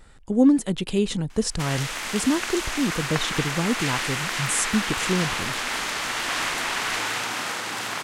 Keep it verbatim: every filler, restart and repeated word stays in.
A woman's education at this time was not complete unless she could write Latin and speak it fluently.